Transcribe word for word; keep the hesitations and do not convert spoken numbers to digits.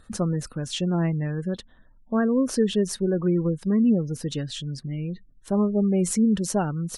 From this question I know that, while all socialists will agree with many of the suggestions made, some of them may seem to some